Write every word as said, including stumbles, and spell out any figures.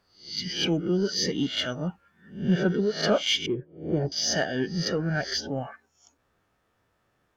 to throw bullets at each other, and if a bullet touched you, you had to sit out until the next war.